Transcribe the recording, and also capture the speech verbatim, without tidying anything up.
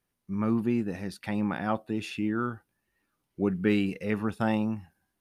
movie that has came out this year would be Everything